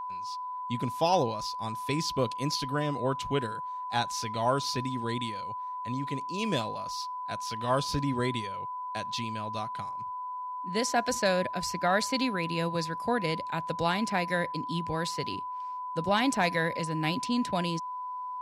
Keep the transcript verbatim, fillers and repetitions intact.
You can follow us on Facebook, Instagram, or Twitter at Cigar City Radio, and you can email us at cigar city radio at gmail dot com. This episode of Cigar City Radio was recorded at the Blind Tiger in Ybor City. The Blind Tiger is a nineteen twenties